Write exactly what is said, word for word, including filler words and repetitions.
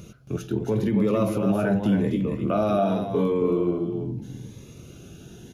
nu știu, contribuie la formarea tinerilor, la uh,